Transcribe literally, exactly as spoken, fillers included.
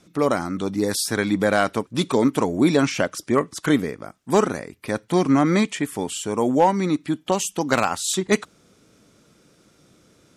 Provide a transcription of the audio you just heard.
implorando di essere liberato. Di contro William Shakespeare scriveva: «Vorrei che attorno a me ci fossero uomini piuttosto grassi e